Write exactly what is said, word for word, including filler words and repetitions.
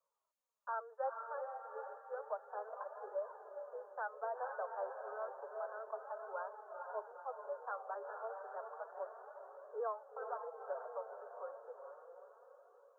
আমজাদ খান লোকপ্ৰিয় পথাৰ আছিলে সেই চাম্বালৰ ডকাইতবোৰৰ গোপনৰ কথা কোৱা অভিশপ্ত চাম্বাল নামৰ কিতাপখন পঢ়ি এই অংশৰ বাবে নিজকে প্ৰস্তুত কৰিছিল।